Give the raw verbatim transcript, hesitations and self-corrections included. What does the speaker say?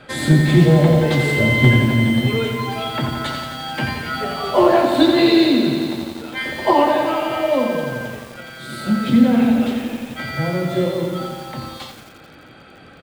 好きな酒おやすみ俺の好きな彼女